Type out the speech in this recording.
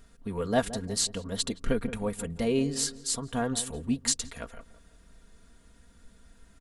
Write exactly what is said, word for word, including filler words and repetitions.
We were left in this domestic purgatory for days, sometimes for weeks together.